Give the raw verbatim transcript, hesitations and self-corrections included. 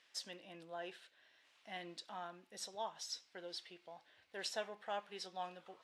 in life, and um, it's a loss for those people. There are several properties along the